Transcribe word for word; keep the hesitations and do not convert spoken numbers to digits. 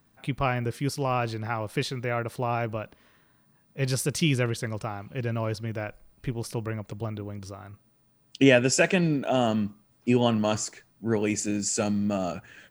occupying the fuselage and how efficient they are to fly, but it's just a tease every single time. It annoys me that people still bring up the blended wing design. Yeah, the second um, Elon Musk releases some uh,